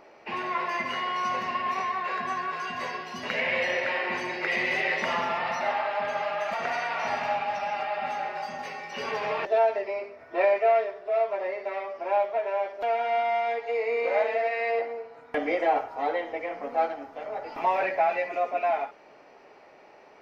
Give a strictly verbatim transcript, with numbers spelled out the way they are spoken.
మీద ఆలయం దగ్గర ప్రసాదం ఇస్తారు. అది అమ్మవారి ఆలయం లోపల